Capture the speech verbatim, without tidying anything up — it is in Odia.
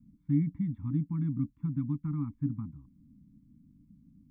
ସେଇଠି ଝରି ପଡ଼େ ବୃକ୍ଷ ଦେବତାର ଆଶୀର୍ବାଦ।